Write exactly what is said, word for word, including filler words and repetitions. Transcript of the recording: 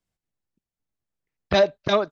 Tá, tá,